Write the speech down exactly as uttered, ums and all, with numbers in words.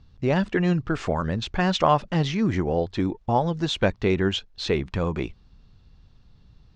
The afternoon performance passed off as usual to all of the spectators save Toby.